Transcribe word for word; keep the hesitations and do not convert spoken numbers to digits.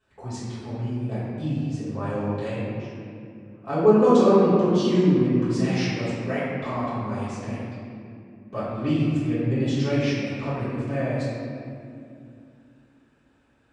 quizzing for me at ease in my old age, I will not only put you in possession of great part of my estate, but leave the administration of public affairs